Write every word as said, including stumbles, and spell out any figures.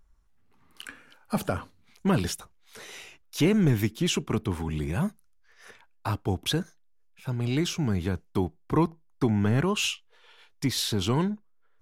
Αυτά. Μάλιστα. Και με δική σου πρωτοβουλία, απόψε θα μιλήσουμε για το πρώτο μέρος της σεζόν